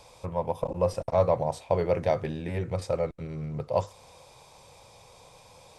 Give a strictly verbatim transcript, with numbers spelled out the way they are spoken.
لما بخلص قاعدة مع أصحابي برجع بالليل مثلا متأخر